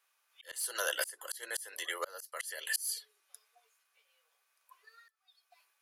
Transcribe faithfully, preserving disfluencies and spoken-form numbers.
Es una de las ecuaciones en derivadas parciales.